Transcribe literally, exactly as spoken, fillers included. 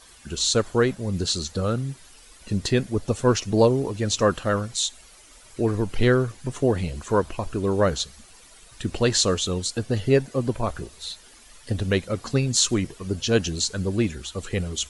Just separate when this is done, content with the first blow against our tyrants, or to prepare beforehand for a popular rising, to place ourselves at the head of the populace, and to make a clean sweep of the judges and the leaders of Hanno's